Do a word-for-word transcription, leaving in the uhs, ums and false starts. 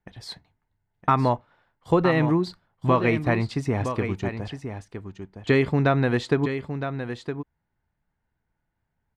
برسونیم. اما خود اما امروز واقعی ترین چیزی هست که وجود داره. جایی خوندم نوشته بود جایی خوندم نوشته بود